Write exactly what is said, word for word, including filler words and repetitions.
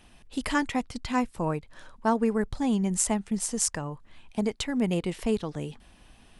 He contracted typhoid while we were playing in San Francisco, and it terminated fatally.